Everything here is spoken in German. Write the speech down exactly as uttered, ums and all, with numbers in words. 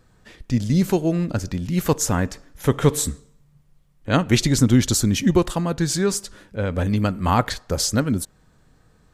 die Lieferung, also die Lieferzeit verkürzen. Ja, wichtig ist natürlich, dass du nicht überdramatisierst, äh, weil niemand mag das, ne, wenn du